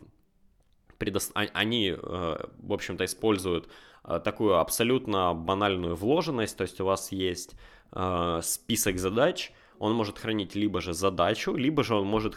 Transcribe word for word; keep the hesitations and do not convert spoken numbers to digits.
предо... они, в общем-то, используют такую абсолютно банальную вложенность, то есть у вас есть список задач, он может хранить либо же задачу, либо же он может